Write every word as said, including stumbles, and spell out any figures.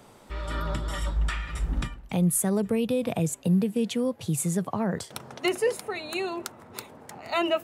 and celebrated as individual pieces of art. This is for you and the